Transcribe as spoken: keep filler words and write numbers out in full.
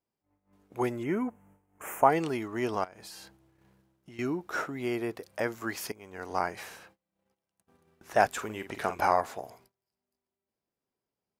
When you finally realize you created everything in your life, that's when you become powerful.